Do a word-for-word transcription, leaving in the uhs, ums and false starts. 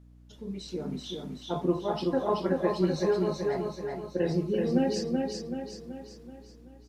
comissions, a proposta o per decisió del ple, presidir-les